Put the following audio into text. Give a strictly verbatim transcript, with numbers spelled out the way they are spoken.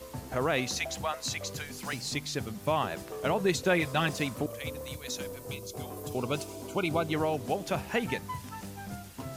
Hooray six one six two three six seven five. And on this day in nineteen fourteen at the U S Open Men's Golf Tournament, twenty-one-year-old Walter Hagen